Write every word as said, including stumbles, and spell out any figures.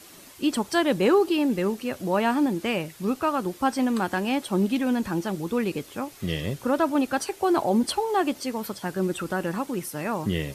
이 적자를 메우긴 메우어야 하는데 물가가 높아지는 마당에 전기료는 당장 못 올리겠죠. 예. 그러다 보니까 채권을 엄청나게 찍어서 자금을 조달을 하고 있어요. 예.